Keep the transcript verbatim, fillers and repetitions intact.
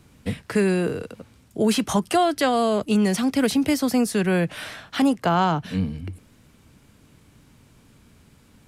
그 옷이 벗겨져 있는 상태로 심폐소생술을 하니까 음.